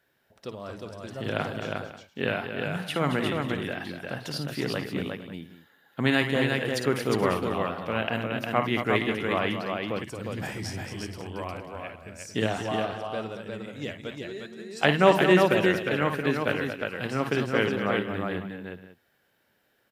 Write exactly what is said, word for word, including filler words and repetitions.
Yeah, yeah, yeah, yeah. I'm sure I'm ready to do that. That doesn't feel like me. Like me. I mean, I get, I get it's good for the world, but and it's probably a great little ride. But it's an amazing little ride. Yeah, yeah. Better than better than yeah, but yeah. I don't know if it is better. I don't know if it is better. I don't know if it is better than riding in it.